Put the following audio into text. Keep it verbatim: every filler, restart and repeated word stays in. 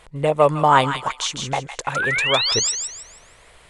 Never mind what you meant, I interrupted.